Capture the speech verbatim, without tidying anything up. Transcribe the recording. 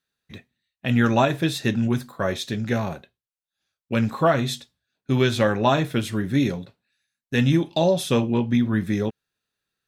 and your life is hidden with Christ in God. When Christ, who is our life, is revealed, then you also will be revealed.